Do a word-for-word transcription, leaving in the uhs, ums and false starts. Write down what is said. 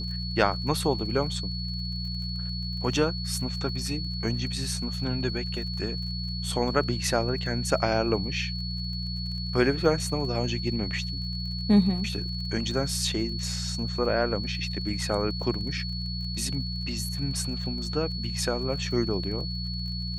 Ya nasıl oldu biliyor musun? Hoca sınıfta bizi önce bizi sınıfın önünde bekletti. Sonra bilgisayarları kendisi ayarlamış. Böyle bir ben sınava daha önce girmemiştim. Hı hı. İşte önceden şey sınıfları ayarlamış, işte bilgisayarları kurmuş. Bizim bizim sınıfımızda bilgisayarlar şöyle oluyor.